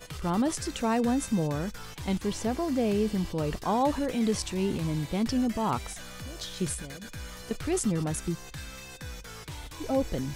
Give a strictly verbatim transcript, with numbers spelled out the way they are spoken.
promised to try once more, and for several days employed all her industry in inventing a box, which, she said, the prisoner must be open.